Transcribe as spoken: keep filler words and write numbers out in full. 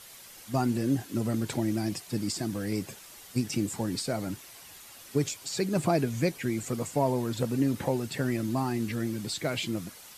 London, November twenty-ninth to December eighth, eighteen forty-seven, which signified a victory for the followers of a new proletarian line during the discussion of